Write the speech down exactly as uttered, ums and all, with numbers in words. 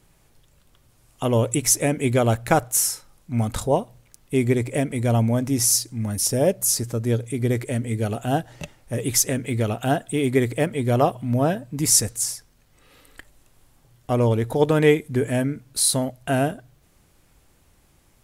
Alors, xm égale à quatre moins trois, ym égale à moins dix moins sept, c'est-à-dire ym égale à un, euh, xm égale à un et ym égale à moins dix-sept. Alors, les coordonnées de m sont un,